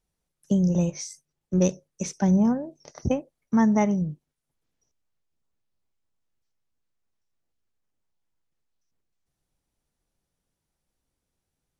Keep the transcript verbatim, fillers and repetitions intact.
Inglés. B, español. C, mandarín.